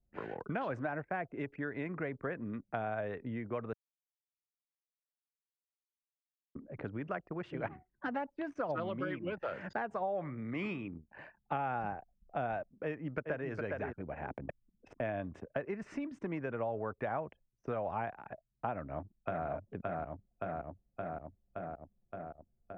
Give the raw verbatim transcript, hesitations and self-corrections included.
rewards. No, as a matter of fact, if you're in Great Britain, uh, you go to the because we'd like to wish you guys. That's just all celebrate mean. with us. That's all mean. Uh, uh, but that is but exactly that is. what happened, and it seems to me that it all worked out. So I, I, I don't know. Uh, I don't know. Uh, uh, uh, uh, uh, uh,